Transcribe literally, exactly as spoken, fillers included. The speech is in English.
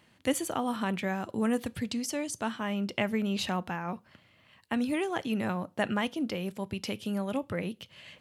This is Alejandra, one of the producers behind Every Knee Shall Bow. I'm here to let you know that Mike and Dave will be taking a little break.